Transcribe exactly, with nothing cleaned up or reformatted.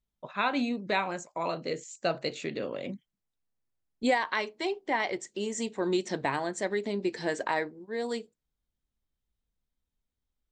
how do you balance all of this stuff that you're doing? Yeah, I think that it's easy for me to balance everything because I really